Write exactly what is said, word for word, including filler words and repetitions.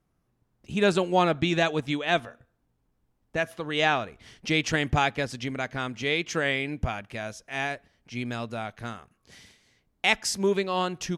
he doesn't want to be that with you ever. That's the reality. J Train Podcast at gmail dot com. J Train Podcast at gmail dot com. X moving on to